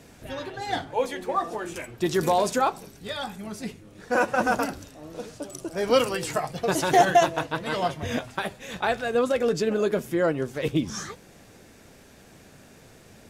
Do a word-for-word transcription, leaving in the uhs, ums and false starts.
Feel like a man. What was your Torah portion? Did your balls drop? Yeah, you want to see? They literally dropped. That was scary. I need to wash my hands. I, I, that was like a legitimate look of fear on your face.